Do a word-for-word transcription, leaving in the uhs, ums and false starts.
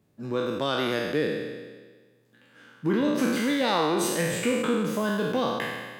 where the body had been. We looked for three hours and still couldn't find the buck.